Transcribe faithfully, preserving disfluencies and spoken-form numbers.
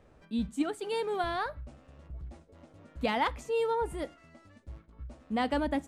一押しゲームはギャラクシーウォーズ。仲間たち